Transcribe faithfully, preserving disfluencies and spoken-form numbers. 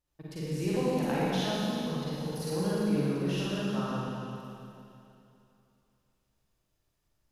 Charakterisierung der Eigenschaften und der Funktionen biologischer Membranen.